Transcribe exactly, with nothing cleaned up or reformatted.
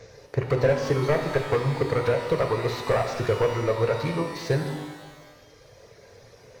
per poter essere usati per qualunque progetto, da quello scolastico a quello lavorativo, sen-